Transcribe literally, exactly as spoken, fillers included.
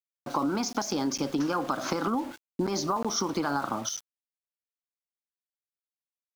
Com més paciència tingueu per fer-lo, més bo us sortirà l'arròs.